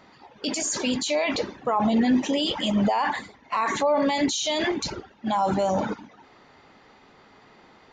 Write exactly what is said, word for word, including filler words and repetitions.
It is featured prominently in the aforementioned novel.